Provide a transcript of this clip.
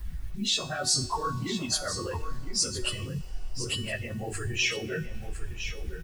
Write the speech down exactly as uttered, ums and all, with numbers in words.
We shall have some court beauties, Beverly, said the king, looking at him over his shoulder.